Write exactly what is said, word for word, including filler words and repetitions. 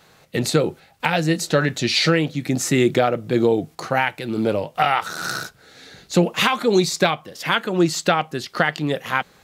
And so as it started to shrink, you can see it got a big old crack in the middle. Ugh. So how can we stop this? How can we stop this cracking that happens?